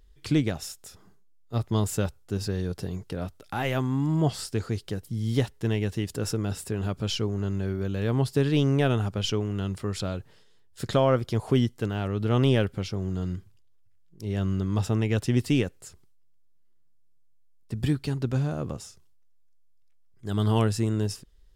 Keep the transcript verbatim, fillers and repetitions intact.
lyckligast att man sätter sig och tänker att jag måste skicka ett jättenegativt sms till den här personen nu, eller jag måste ringa den här personen för att så här förklara vilken skit den är och dra ner personen i en massa negativitet. Det brukar inte behövas. När man har sin